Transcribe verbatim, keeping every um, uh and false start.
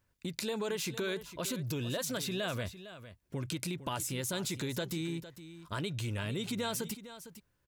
इतलें बरें शिकयत अशें धल्लेंच नाशिल्लें हावें. पूण कितली पासियेंसान शिकयता ती, आनी गिन्यानय कितें आसा ती.